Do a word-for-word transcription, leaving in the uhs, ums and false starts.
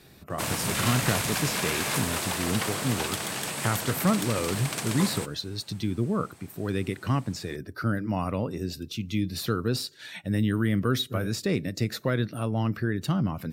Profits that contract with the state, you know, to do important work, have to front load the resources to do the work before they get compensated. The current model is that you do the service and then you're reimbursed right. by the state. And it takes quite a, a long period of time often.